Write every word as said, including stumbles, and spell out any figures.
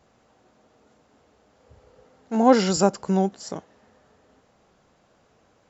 можешь заткнуться